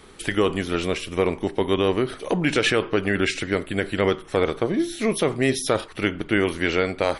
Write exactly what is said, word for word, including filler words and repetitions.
W tygodniu, w zależności od warunków pogodowych, oblicza się odpowiednią ilość szczepionki na kilometr kwadratowy i zrzuca w miejscach, w których bytują zwierzęta.